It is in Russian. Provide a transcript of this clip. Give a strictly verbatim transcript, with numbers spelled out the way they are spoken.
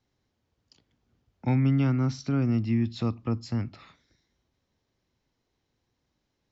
у меня настрой на девятьсот процентов